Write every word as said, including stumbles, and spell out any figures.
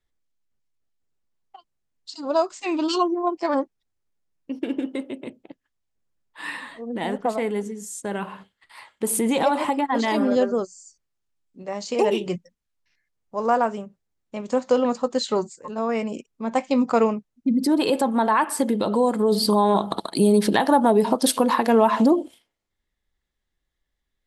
ولا اقسم بالله العظيم وانا كمان. لا بصراحة الكشري بقى لذيذ الصراحة. بس دي اول بتاكل حاجة كشري من غير هنعمل. رز، ده شيء غريب ايه؟ جدا. والله العظيم. يعني بتروح تقول له ما تحطش رز، اللي هو يعني ما تاكلي مكرونه. انتي بتقولي ايه؟ طب ما العدس بيبقى جوه الرز، هو يعني في الاغلب ما بيحطش كل حاجة لوحده.